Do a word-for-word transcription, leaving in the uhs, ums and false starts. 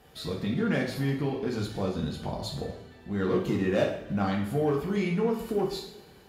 Selecting your next vehicle is as pleasant as possible. We are located at nine four three North fourth